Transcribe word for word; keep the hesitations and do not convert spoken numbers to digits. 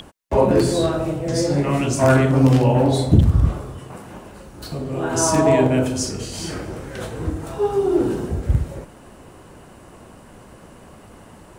Well, this, this is known as the Cape of the Walls of wow. the city of Ephesus.